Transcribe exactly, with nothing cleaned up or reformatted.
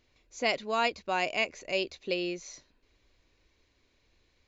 Set white by x eight, please.